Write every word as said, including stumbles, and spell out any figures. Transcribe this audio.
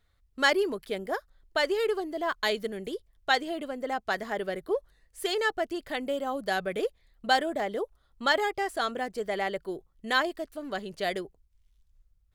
మరీ ముఖ్యంగా, పదిహేడు వందల ఐదు నుండి పదిహేడు వందల పదహారు వరకు సేనాపతి ఖండేరావు దాభడే బరోడాలో మరాఠా సామ్రాజ్య దళాలకు నాయకత్వం వహించాడు.